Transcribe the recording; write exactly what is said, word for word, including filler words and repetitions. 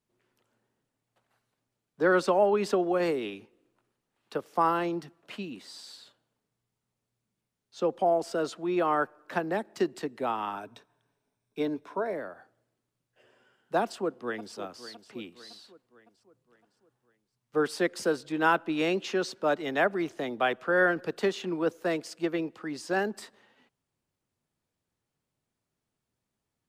There is always a way to find peace. So Paul says we are connected to God in prayer. That's what brings us peace. Verse six says, do not be anxious, but in everything, by prayer and petition with thanksgiving, present